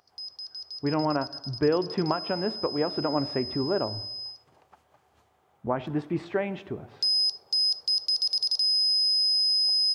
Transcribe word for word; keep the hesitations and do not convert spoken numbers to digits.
We don't want to build too much on this, but we also don't want to say too little. Why should this be strange to us?